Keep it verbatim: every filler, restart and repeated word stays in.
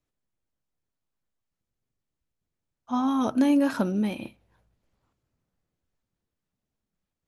哦，那应该很美。